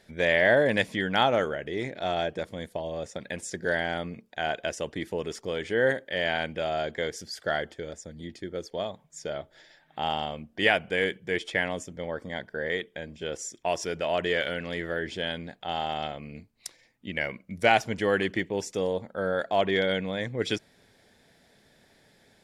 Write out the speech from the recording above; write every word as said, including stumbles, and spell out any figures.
there. And if you're not already, uh, definitely follow us on Instagram at S L P Full Disclosure, and uh, go subscribe to us on YouTube as well. So, um, but yeah, the, those channels have been working out great. And just also the audio only version, um, you know, vast majority of people still are audio only, which is